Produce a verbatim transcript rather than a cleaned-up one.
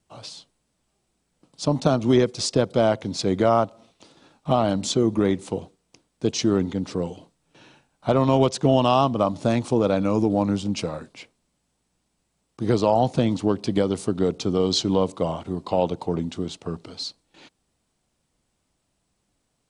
us. Sometimes we have to step back and say, God, I am so grateful that you're in control. I don't know what's going on, but I'm thankful that I know the one who's in charge. Because all things work together for good to those who love God, who are called according to his purpose.